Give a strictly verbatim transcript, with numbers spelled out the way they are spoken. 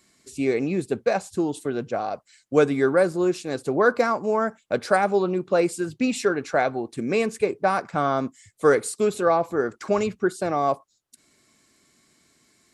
year and use the best tools for the job. Whether your resolution is to work out more or travel to new places, be sure to travel to manscaped dot com for exclusive offer of twenty percent off